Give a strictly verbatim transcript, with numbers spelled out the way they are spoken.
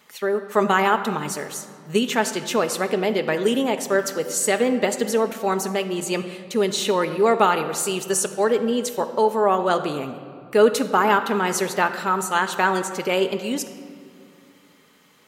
through from Bioptimizers, the trusted choice recommended by leading experts with seven best-absorbed forms of magnesium to ensure your body receives the support it needs for overall well-being. Go to bioptimizers dot com slash balance today and use